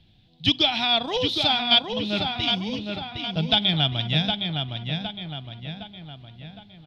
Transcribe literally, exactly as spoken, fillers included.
juga harus juga sangat harus mengerti, mengerti tentang yang namanya tentang yang namanya tentang yang namanya tentang yang namanya